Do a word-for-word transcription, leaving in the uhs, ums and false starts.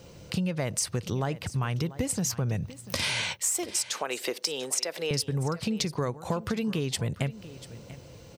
events with like-minded businesswomen. Since twenty fifteen, Stephanie has been working to grow corporate engagement and